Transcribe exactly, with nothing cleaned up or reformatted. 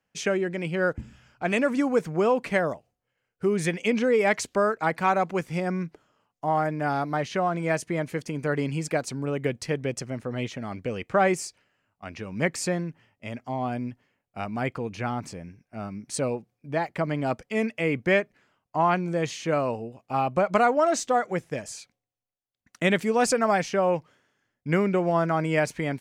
show, you're going to hear an interview with Will Carroll, who's an injury expert. I caught up with him on uh, my show on E S P N fifteen thirty, and he's got some really good tidbits of information on Billy Price, on Joe Mixon, and on uh, Michael Johnson. Um, so that coming up in a bit on this show. Uh, but but I want to start with this. And if you listen to my show, noon to one on E S P N